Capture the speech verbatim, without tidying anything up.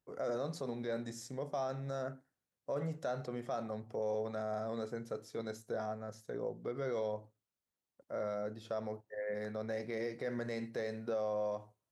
Allora, non sono un grandissimo fan, ogni tanto mi fanno un po' una, una sensazione strana, ste robe, però eh, diciamo che non è che, che me ne intendo